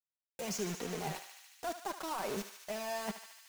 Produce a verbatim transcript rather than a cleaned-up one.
Esiintyminen. Totta kai. Öö,